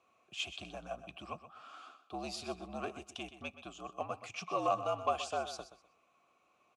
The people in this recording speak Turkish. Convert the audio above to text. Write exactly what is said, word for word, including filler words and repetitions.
şekillenen bir durum. Dolayısıyla bunlara etki etmek de zor. Ama küçük alandan başlarsak,